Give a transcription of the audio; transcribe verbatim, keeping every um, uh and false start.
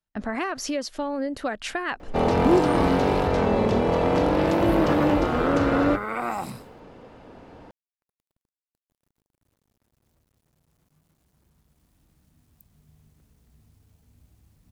and perhaps he has fallen into a trap.